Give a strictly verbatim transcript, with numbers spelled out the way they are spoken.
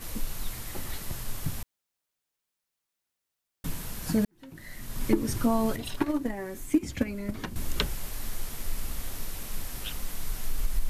So it was called, it's called a sea strainer.